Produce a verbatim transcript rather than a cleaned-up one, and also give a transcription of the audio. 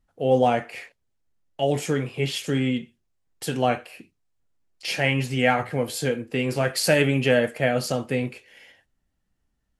or like altering history to like change the outcome of certain things, like saving J F K or something.